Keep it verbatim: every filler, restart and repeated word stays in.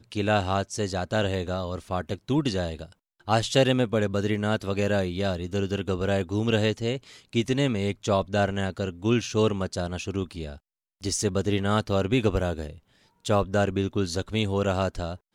قلعہ ہاتھ سے جاتا رہے گا اور فاٹک ٹوٹ جائے گا۔ آشچर्य میں پڑے بدری ناتھ وغیرہ یار ادھر ادھر گھبرائے گھوم رہے تھے کہ اتنے میں ایک چوپدار نے آ کر گل شور مچانا شروع کیا، جس سے بدری ناتھ اور بھی گھبرا گئے۔ چوپدار بالکل زخمی ہو رہا تھا